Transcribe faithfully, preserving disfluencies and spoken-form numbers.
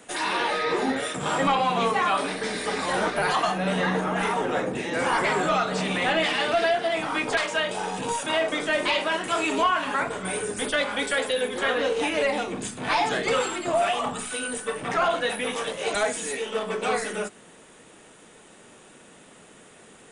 Hey, mama, mama. Big Trey say, Big Trey say, let's go get Marlon, bro. Big Trey, Big Trey say, look at Trey, little kid at him. I ain't never seen this before. Close that bitch.